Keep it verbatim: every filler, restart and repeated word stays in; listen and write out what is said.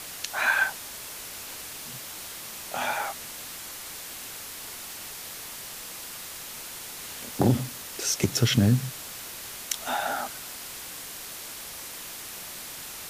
Das geht so schnell.